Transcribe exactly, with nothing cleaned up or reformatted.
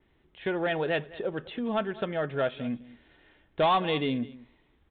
should have ran with, had over two hundred some yards rushing, dominating